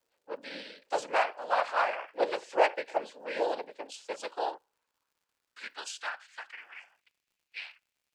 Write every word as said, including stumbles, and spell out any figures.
As well when the threat becomes real and becomes physical, people start flickering out.